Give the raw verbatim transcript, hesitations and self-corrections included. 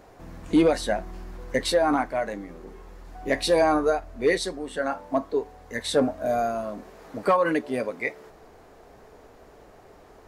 ಈ ವರ್ಷ ಯಕ್ಷಗಾನ ಅಕಾಡೆಮಿಯವರು ಯಕ್ಷಗಾನದ ವೇಷಭೂಷಣ ಮತ್ತು ಯಕ್ಷ ಮುಖವರ್ಣಿಕೆಯ ಬಗ್ಗೆ